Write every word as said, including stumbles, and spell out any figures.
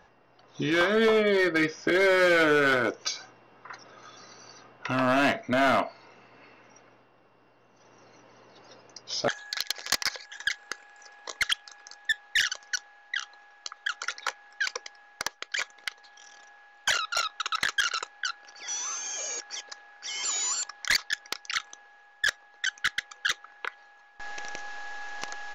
Yay, they fit! Alright, now. So